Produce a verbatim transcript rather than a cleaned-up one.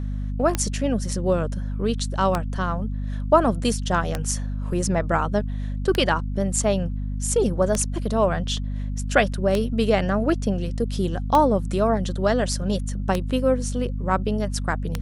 When Citrinus's word reached our town, one of these giants, who is my brother, took it up and saying, "See what a specked orange," straightway began unwittingly to kill all of the orange dwellers on it by vigorously rubbing and scraping it.